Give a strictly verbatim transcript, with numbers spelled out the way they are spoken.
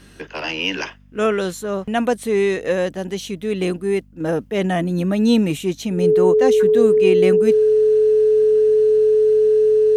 Lolo so number two dan the shudu language pena ni manyi mi shu chimin do da shudu ge language